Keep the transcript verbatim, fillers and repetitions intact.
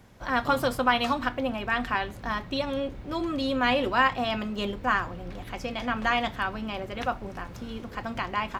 ความสะดวกสบายในห้องพักเป็นยังไงบ้างคะเตียงนุ่มดีไหมหรือว่าแอร์มันเย็นหรือเปล่าอะไรอย่างเงี้ยค่ะช่วยแนะนำได้นะคะว่ายังไงเราจะได้ปรับปรุงตามที่ลูกค้าต้องการได้ค่ะ